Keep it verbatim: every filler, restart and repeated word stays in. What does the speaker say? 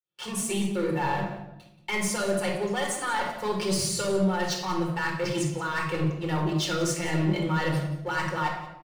can see through that. And so it's like, well, let's not focus so much on the fact that he's black and, you know, we chose him in light of Black Lives